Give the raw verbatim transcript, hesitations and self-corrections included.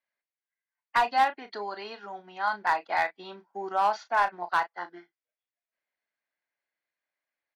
اگر به دوره رومیان برگردیم، هوراس در مقدمه